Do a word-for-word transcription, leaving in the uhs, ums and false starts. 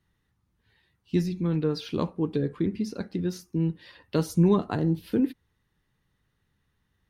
Hier sieht man das Schlauchboot der Greenpeace-Aktivisten, das nur ein fünf